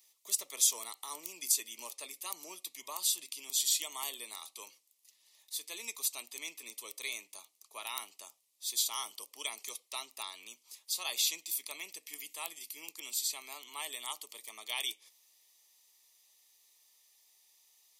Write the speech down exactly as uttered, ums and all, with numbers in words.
Questa persona ha un indice di mortalità molto più basso di chi non si sia mai allenato. Se ti alleni costantemente nei tuoi trenta, quaranta, sessanta oppure anche ottanta anni, sarai scientificamente più vitale di chiunque non si sia mai allenato, perché magari